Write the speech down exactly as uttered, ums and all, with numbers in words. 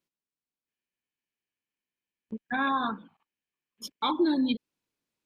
Ja, ist auch eine